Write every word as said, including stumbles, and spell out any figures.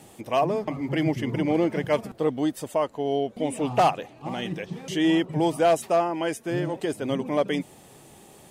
Centrală. În primul și în primul rând, cred că ar trebui să facă o consultare înainte. Și plus de asta mai este o chestie. Noi lucrăm la pe